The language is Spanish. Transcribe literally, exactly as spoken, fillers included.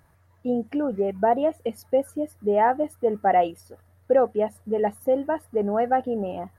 Incluye varias especies de aves del paraíso, propias de las selvas de Nueva Guinea.